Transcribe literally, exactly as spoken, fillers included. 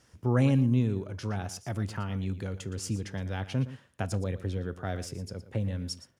brand new address every time you go to receive a transaction, that's a way to preserve your privacy. And so Paynims